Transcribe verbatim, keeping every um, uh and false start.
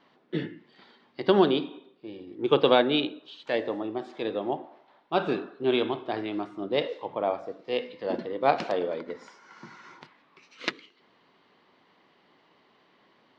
共に御言葉に聞きたいと思いますけれども、まず祈りを持って始めますので、心合わせていただければ幸いです。